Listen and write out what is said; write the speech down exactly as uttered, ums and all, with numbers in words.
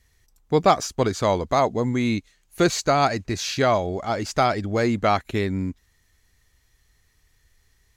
Well, that's what it's all about. When we first started this show, it started way back in